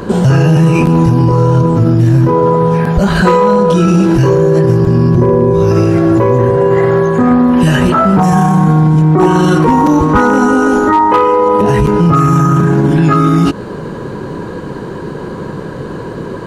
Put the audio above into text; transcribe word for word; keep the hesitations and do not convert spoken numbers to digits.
Ay tamauna, bahagi ka ng buhay ko. Kahit na itago pa, kahit na